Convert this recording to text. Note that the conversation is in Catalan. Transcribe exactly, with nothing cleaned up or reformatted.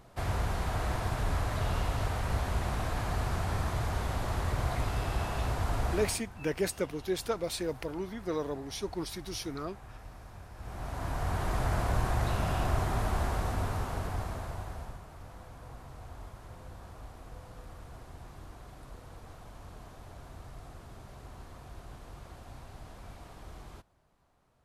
L'èxit d'aquesta protesta va ser el preludi de la Revolució Constitucional